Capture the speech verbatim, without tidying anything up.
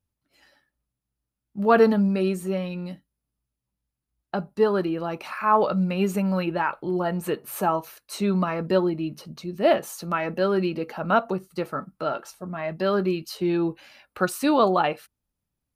What an amazing ability, like, how amazingly that lends itself to my ability to do this, to my ability to come up with different books, for my ability to pursue a life